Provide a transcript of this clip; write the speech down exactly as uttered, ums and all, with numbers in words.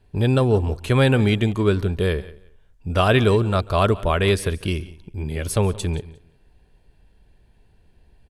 నిన్న ఓ ముఖ్యమైన మీటింగ్కు వెళ్తుంటే దారిలో నా కారు పాడయ్యేసరికి నీరసం వచ్చింది.